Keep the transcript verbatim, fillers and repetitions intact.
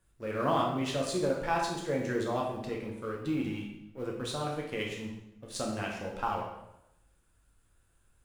Later on, we shall see that a passing stranger is often taken for a deity or the personification of some natural power.